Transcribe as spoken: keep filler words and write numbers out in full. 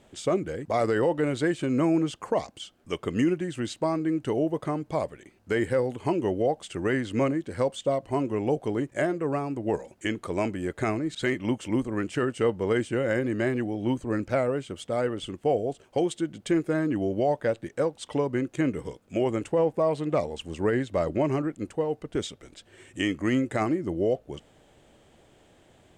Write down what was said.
Sunday by the organization known as CROPS, the Communities Responding to Overcome Poverty. They held hunger walks to raise money to help stop hunger locally and around the world. In Columbia County, Saint Luke's Lutheran Church of Balasia and Emmanuel Lutheran Parish of Stuyvesant Falls hosted the tenth annual walk at the Elks Club in Kinderhook. More than twelve thousand dollars was raised by one hundred twelve participants. In Greene County, the walk was